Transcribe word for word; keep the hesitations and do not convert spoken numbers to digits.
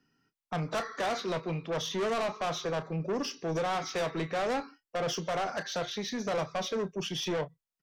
En cap cas la puntuació de la fase de concurs podrà ser aplicada per a superar exercicis de la fase d'oposició.